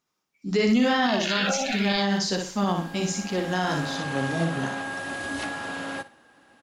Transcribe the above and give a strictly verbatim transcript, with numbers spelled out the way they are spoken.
Des nuages lenticulaires se forment ainsi que l'âne sur le Mont Blanc.